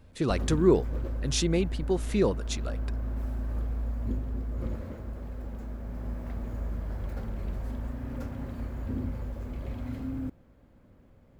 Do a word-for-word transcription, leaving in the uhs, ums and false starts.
She liked to rule, and she made people feel that she liked.